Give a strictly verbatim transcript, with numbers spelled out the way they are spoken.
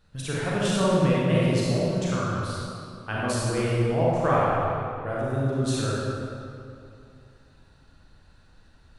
Mister Heatherstone may make his own terms. I must waive all pride rather than lose her.